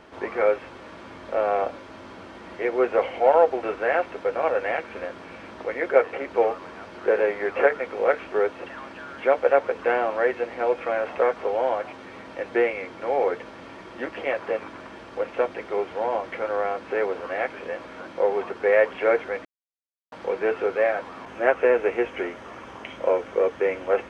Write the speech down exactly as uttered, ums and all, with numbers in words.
because uh, it was a horrible disaster, but not an accident. When you got people that are your technical experts jumping up and down, raising hell, trying to stop the launch, and being ignored, you can't then, when something goes wrong, turn around and say it was an accident, or it was a bad judgment, or this or that. And that has a history of uh, being less